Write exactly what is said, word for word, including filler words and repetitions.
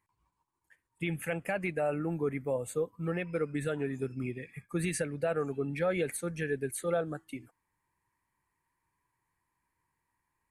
Rinfrancati dal lungo riposo, non ebbero bisogno di dormire, e così salutarono con gioia il sorgere del sole al mattino.